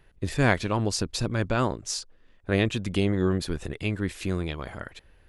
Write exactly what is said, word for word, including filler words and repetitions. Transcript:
In fact, it almost upset my balance, and I entered the gaming rooms with an angry feeling at my heart.